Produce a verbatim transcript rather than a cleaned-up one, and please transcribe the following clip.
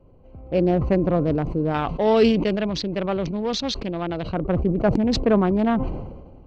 en el centro de la ciudad. Hoy tendremos intervalos nubosos que no van a dejar precipitaciones, pero mañana